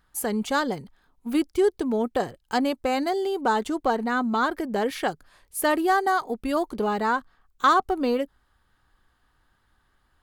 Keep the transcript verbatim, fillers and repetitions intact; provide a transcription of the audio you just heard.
સંચાલન, વિદ્યુત મોટર અને પૅનલની બાજુ પરના માર્ગદર્શક સળિયાના ઉપયોગ દ્વારા આપમેળ